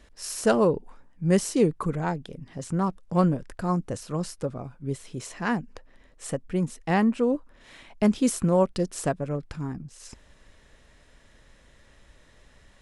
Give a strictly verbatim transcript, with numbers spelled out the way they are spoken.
So, Monsieur Kuragin has not honored Countess Rostova with his hand, said Prince Andrew, and he snorted several times.